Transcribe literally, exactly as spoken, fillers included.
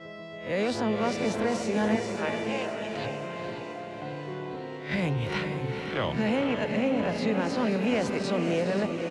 Ja jos haluat laskea stressiä eteenpäin, hengitä. Hengitä. Joo. Hengitä, hengitä syvään, se on jo viesti sun mielelle.